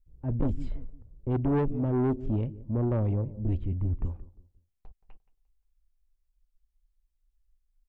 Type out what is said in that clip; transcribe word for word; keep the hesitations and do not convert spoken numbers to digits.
Abich e dwe mang'ichie moloyo dweche duto.